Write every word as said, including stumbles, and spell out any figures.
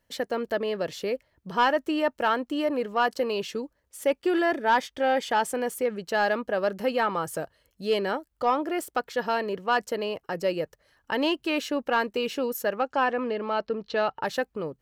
शतं तमे वर्षे भारतीयप्रान्तीयनिर्वाचनेषु सेक्युलर् राष्ट्र शासनस्य विचारं प्रवर्धयामास, येन काङ्ग्रेस् पक्षः निर्वाचने अजयत्, अनेकेषु प्रान्तेषु सर्वकारं निर्मातुं च अशक्नोत्।